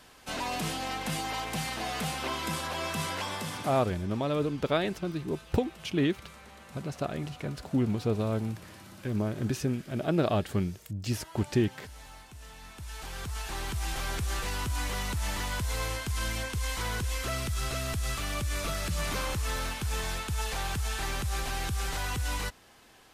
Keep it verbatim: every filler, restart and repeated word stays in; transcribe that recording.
Adrian, der normalerweise um dreiundzwanzig Uhr Punkt schläft, hat das da eigentlich ganz cool, muss er sagen. Mal ein bisschen eine andere Art von Diskothek.